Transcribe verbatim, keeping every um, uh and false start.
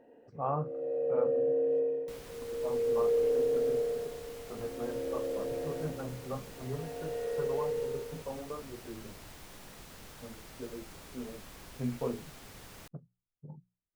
Zwar, ähm, das ich mal dann hätte man jetzt was angeschlossen, dann lässt man nur nicht verloren in den letzten paar Monaten, deswegen. Das ist sinnvoll.